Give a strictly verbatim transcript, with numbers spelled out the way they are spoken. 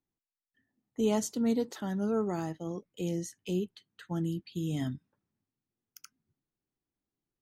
The estimated time of arrival is eight twenty p m